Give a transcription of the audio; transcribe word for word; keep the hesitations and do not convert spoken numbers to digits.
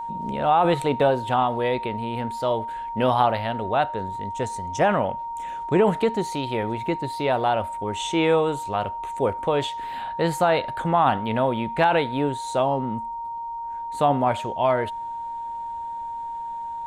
You know, obviously does John Wick and he himself know how to handle weapons and just in general. We don't get to see here. We get to see a lot of force shields, a lot of force push. It's like, come on, you know, you gotta use some some martial arts.